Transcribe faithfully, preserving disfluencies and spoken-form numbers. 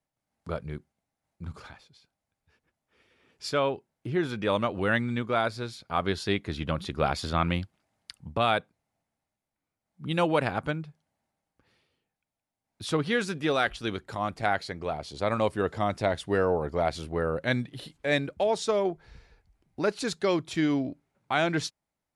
Got new, new glasses. So here's the deal. I'm not wearing the new glasses, obviously, because you don't see glasses on me. But you know what happened? So here's the deal, actually, with contacts and glasses. I don't know if you're a contacts wearer or a glasses wearer. And and also, let's just go to, I understand